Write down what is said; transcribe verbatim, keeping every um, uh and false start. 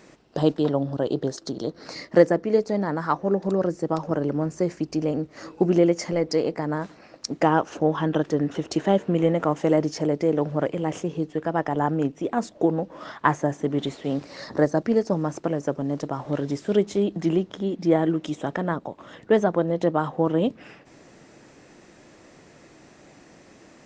Baebeleng hore e be stile re tsapile tsena haholo holo re tseba hore le monse fitileng ho bile le tjhelete e kana ka four hundred fifty-five million ka ofela di tjhelete e leng hore e lahlehetswe ka baka la metsi a skono a sa sebedisweng. Re tsapile tsa masepala tsa bonnete ba hore di sewage di leak di a lokiswa ka nako le tsa bonnete ba hore